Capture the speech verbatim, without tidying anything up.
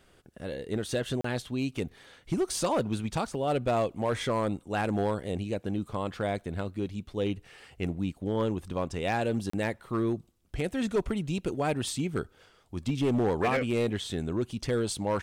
had an interception last week, and he looks solid. We talked a lot about Marshawn Lattimore, and he got the new contract and how good he played in week one with Devontae Adams and that crew. Panthers go pretty deep at wide receiver with D J Moore, Robbie Anderson, the rookie Terrace Marshall,